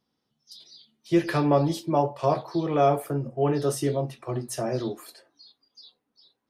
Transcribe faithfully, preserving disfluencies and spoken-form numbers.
Hier kann man nicht mal Parkour laufen, ohne dass jemand die Polizei ruft.